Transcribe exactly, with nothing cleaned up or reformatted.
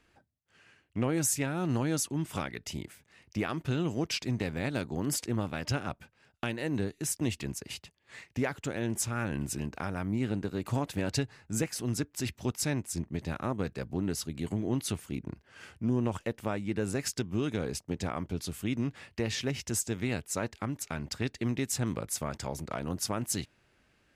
Neues Jahr, neues Umfragetief. Die Ampel rutscht in der Wählergunst immer weiter ab. Ein Ende ist nicht in Sicht. Die aktuellen Zahlen sind alarmierende Rekordwerte. sechsundsiebzig Prozent sind mit der Arbeit der Bundesregierung unzufrieden. Nur noch etwa jeder sechste Bürger ist mit der Ampel zufrieden. Der schlechteste Wert seit Amtsantritt im Dezember zweitausendeinundzwanzig.